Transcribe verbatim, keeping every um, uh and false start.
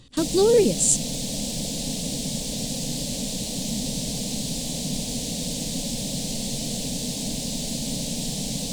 How glorious!